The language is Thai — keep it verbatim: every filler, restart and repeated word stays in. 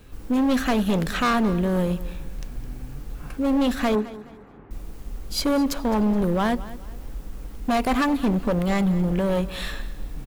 ไม่มีใครเห็นค่าหนูเลยไม่มีใครชื่นชมหรือว่าแม้กระทั่งเห็นผลงานของหนูเลย